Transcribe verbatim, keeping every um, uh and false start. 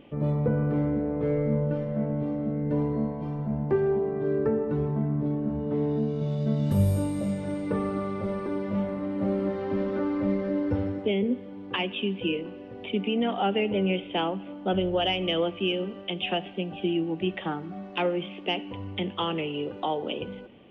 Then I choose you, to be no other than yourself, loving what I know of you and trusting who you will become. I will respect and honor you always.